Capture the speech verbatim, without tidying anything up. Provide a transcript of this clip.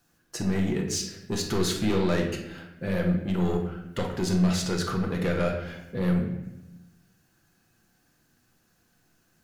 to me, it's this does feel like um, you know, doctors and masters coming together. Um,